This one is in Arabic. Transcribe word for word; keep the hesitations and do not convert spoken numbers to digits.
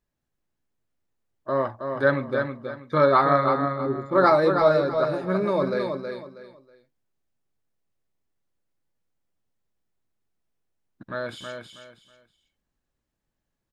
اه جامد ده. ف- على- بتتفرج على ايه بقى، الدحيح منه ولا ايه؟ ماشي.